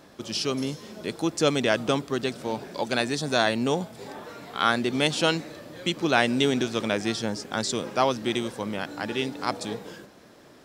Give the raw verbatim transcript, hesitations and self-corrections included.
To show me, they could tell me they had done projects for organizations that I know, and they mentioned people I knew in those organizations, and so that was beautiful for me. I, I didn't have to